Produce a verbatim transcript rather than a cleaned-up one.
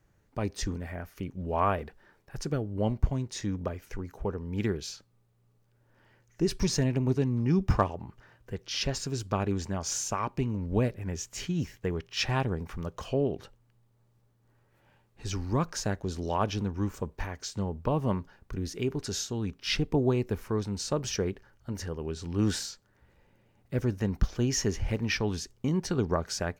by two and a half feet wide. That's about one point two by three quarter meters. This presented him with a new problem. The chest of his body was now sopping wet, and his teeth, they were chattering from the cold. His rucksack was lodged in the roof of packed snow above him, but he was able to slowly chip away at the frozen substrate until it was loose. Everett then placed his head and shoulders into the rucksack